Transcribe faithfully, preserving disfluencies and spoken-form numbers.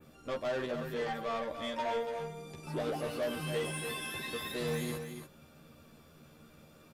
Nope, I already have a fairy in the bottle, and I... So I saw a mistake. The fairy.